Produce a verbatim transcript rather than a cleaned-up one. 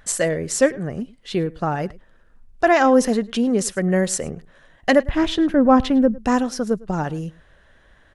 "Very certainly," she replied, "but I always had a genius for nursing, and a passion for watching the battles of the body.